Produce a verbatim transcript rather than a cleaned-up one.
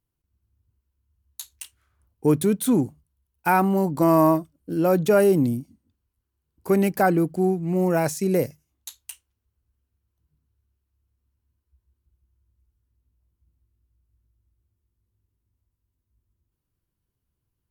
òtútù á mú gan-an lọ́jọ́ òní kóníkálukú múra sílẹ̀